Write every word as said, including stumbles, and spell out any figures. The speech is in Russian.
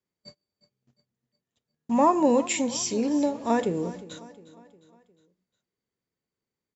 мама очень сильно орет